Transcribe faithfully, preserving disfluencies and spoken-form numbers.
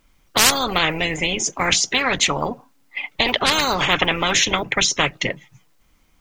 All my movies are spiritual, and all have an emotional perspective.